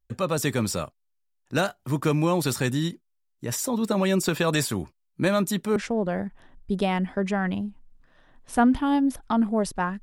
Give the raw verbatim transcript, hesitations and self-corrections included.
C'est pas passé comme ça. Là, vous comme moi, on se serait dit, il y a sans doute un moyen de se faire des sous. Même un petit peu. Shoulder began her journey. Sometimes on horseback,